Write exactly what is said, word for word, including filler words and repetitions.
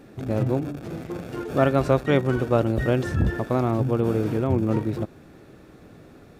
இருக்கும். மறக்காம சப்ஸ்கிரைப் பண்ணிட்டு பாருங்கள் ஃப்ரெண்ட்ஸ். அப்போ தான் நாங்கள் போடக்கூடிய வீடியோவில் உங்களுக்கு நோட்டிஃபிகேஷன்